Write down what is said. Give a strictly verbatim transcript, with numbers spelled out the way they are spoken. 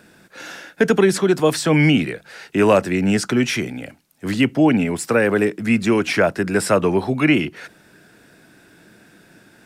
Это происходит во всем мире, и Латвия не исключение. В Японии устраивали видеочаты для садовых угрей.